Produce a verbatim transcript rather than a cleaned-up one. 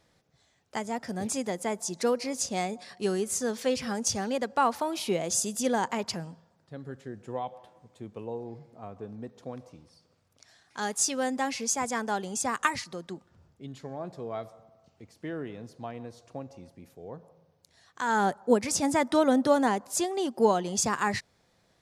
大家可能记得，在几周之前，有一次非常强烈的暴风雪袭击了爱城。Temperature dropped to below uh, the mid twenties. 呃，气温当时下降到零下二十多度。In Toronto, I've experienced minus twenties before. 呃，我之前在多伦多呢，经历过零下二十。